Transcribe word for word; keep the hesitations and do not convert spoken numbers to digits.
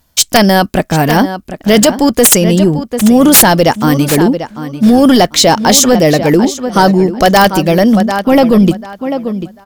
ತನ್ನ ಪ್ರಕಾರ ರಜಪೂತ ಸೇನೆಯು ಮೂರು ಸಾವಿರ ಆನೆಗಳು, ಮೂರು ಲಕ್ಷ ಅಶ್ವದಳಗಳು ಹಾಗೂ ಪದಾತಿಗಳನ್ನು ಒಳಗೊಂಡಿತ್ತು.